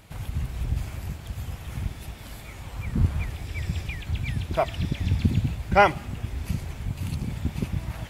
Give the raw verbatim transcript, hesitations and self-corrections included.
Come. Come.